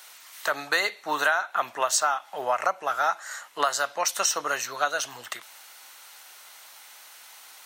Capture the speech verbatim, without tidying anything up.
També podrà emplaçar o arreplegar les apostes sobre jugades múltiples.